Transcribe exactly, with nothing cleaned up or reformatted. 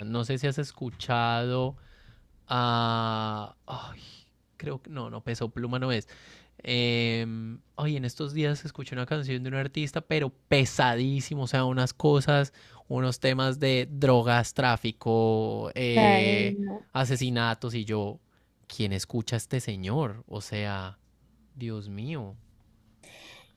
No sé si has escuchado a... Ay, creo que no, no, Peso Pluma no es. Eh, ay, en estos días escuché una canción de un artista, pero pesadísimo, o sea, unas cosas, unos temas de drogas, tráfico, eh, Ay, no. asesinatos, y yo, ¿quién escucha a este señor? O sea, Dios mío.